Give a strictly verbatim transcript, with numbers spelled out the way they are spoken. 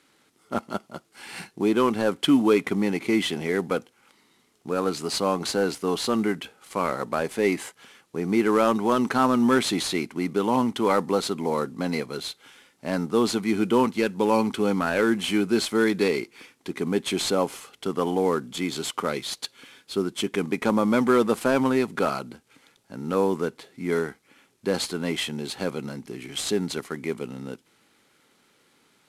We don't have two-way communication here, but, well, as the song says, though sundered far by faith, we meet around one common mercy seat. We belong to our blessed Lord, many of us. And those of you who don't yet belong to him, I urge you this very day to commit yourself to the Lord Jesus Christ so that you can become a member of the family of God and know that your destination is heaven and that your sins are forgiven and that